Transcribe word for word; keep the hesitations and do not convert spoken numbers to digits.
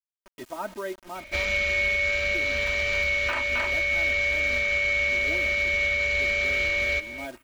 If I break my promise, that kind of loyalty is very rare. You might